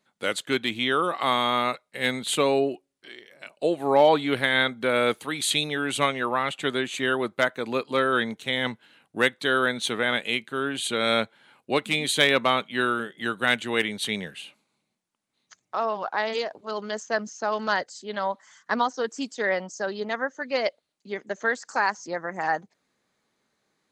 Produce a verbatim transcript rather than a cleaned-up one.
That's good to hear. Uh, and so overall, you had uh, three seniors on your roster this year with Becca Littler and Cam Richter and Savannah Akers. Uh, what can you say about your, your graduating seniors? Oh, I will miss them so much. You know, I'm also a teacher, and so you never forget your the first class you ever had.